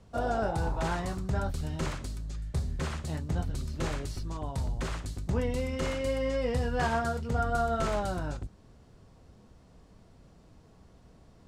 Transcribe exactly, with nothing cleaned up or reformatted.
I am nothing, and nothing's very small without love.